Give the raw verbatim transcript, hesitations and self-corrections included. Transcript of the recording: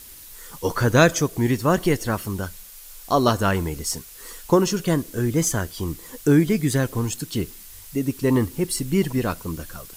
O kadar çok mürit var ki etrafında. Allah daim eylesin. Konuşurken öyle sakin, öyle güzel konuştu ki dediklerinin hepsi bir bir aklımda kaldı.